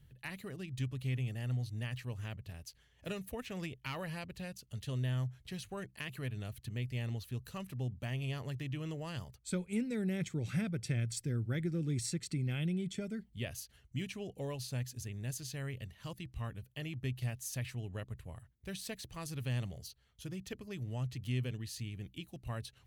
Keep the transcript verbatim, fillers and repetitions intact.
accurately duplicating an animal's natural habitats. And unfortunately, our habitats, until now, just weren't accurate enough to make the animals feel comfortable banging out like they do in the wild. So in their natural habitats, they're regularly sixty-nining each other? Yes. Mutual oral sex is a necessary and healthy part of any big cat's sexual repertoire. They're sex-positive animals, so they typically want to give and receive in equal parts